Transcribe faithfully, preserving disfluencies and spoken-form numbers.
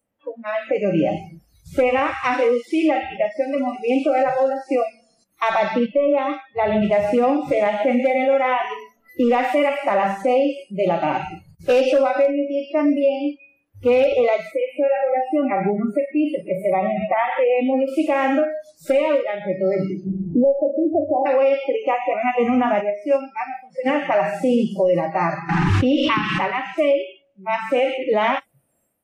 con anterioridad. Se va a reducir la limitación de movimiento de la población. A partir de ya, la limitación se va a extender el horario y va a ser hasta las seis de la tarde. Eso va a permitir también que el acceso de la población a algunos servicios que se van a estar eh, modificando sea durante todo el día. Los servicios que ahora voy a explicar que van a tener una variación van a funcionar hasta las cinco de la tarde y hasta las seis va a ser la